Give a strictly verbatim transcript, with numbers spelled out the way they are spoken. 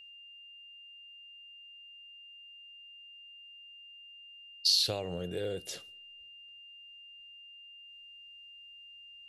Sarmaydı, evet.